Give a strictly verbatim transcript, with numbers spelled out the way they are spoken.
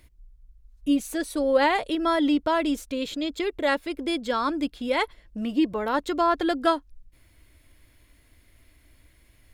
इस सोहै हिमालयी प्हाड़ी स्टेशनें च ट्रैफिक दे जाम दिक्खियै मिगी बड़ा चबात लग्गा!